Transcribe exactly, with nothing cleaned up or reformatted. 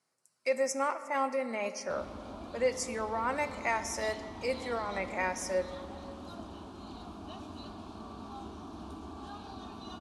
It is not found in nature, but it's uronic acid, iduronic acid,